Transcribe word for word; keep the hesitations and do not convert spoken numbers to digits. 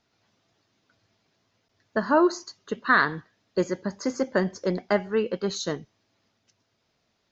The host, Japan, is a participant in every edition.